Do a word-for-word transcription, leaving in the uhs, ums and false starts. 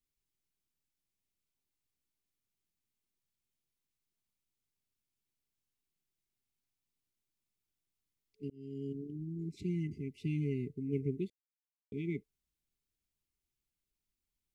อืมใช่ครับใช่บางวันผมก็แบบ